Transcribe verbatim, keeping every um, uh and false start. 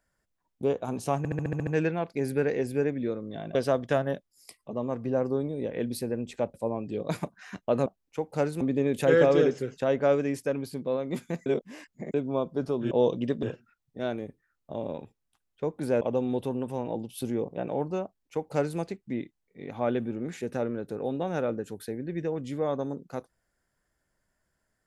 Ve hani sahnelerini artık ezbere ezbere biliyorum yani. Mesela bir tane adamlar bilardo oynuyor ya, elbiselerini çıkart falan diyor. Adam çok karizma, bir deniyor çay Evet, kahve evet, evet. çay kahve de ister misin falan gibi öyle bir muhabbet oluyor. O gidip yani aa, çok güzel, adam motorunu falan alıp sürüyor. Yani orada çok karizmatik bir e, hale bürünmüş ya Terminator. Ondan herhalde çok sevildi. Bir de o civa adamın kat